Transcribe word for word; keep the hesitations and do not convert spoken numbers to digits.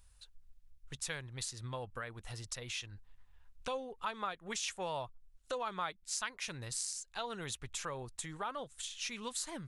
returned Missus Mowbray with hesitation. Though I might wish for, though I might sanction this, Eleanor is betrothed to Ranulph. She loves him.